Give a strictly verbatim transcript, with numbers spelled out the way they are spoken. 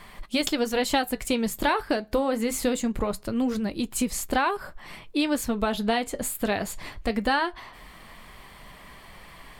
Если возвращаться к теме страха, то здесь все очень просто. Нужно идти в страх и высвобождать стресс. Тогда